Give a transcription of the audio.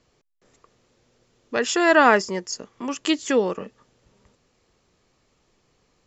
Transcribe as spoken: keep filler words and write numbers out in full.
большая разница мушкетеры